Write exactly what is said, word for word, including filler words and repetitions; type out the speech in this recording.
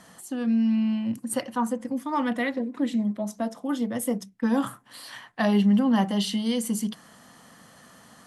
Ce, c'est enfin, cette confiance dans le matériel, j'avoue que je n'y pense pas trop, j'ai pas cette peur. Heu, je me dis: «On est attaché, c'est sécurisant».